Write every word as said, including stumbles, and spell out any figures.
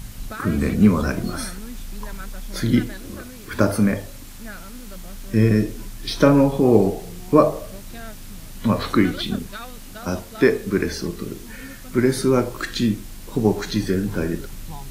訓練にもなります。次、ふたつめ、えー、下の方は、まあ、吹く位置にあってブレスを取る。ブレスは口、ほぼ口全体で